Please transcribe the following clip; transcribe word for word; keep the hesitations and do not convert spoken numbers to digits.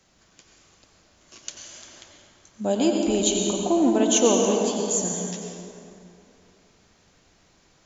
болит печень к какому врачу обратиться